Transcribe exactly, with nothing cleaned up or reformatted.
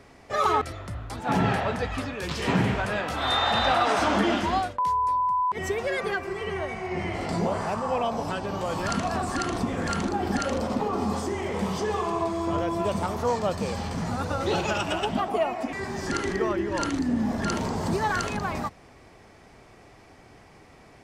항상 언제 퀴즈를 낼지 모르니까는 긴장하고 즐기면 돼요, 분위기를. 뭐, 아무거나 한번 가야 되는 거 아니야? 아, 나 진짜 장소원 같아. 로봇 같아요. 이거, 이거. 이거 나중에 봐, 이거.